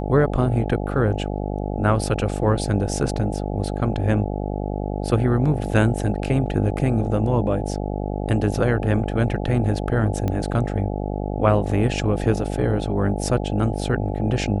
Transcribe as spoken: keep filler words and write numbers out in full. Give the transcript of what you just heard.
Whereupon he took courage, now such a force and assistance was come to him. So he removed thence and came to the king of the Moabites, and desired him to entertain his parents in his country, while the issue of his affairs were in such an uncertain condition.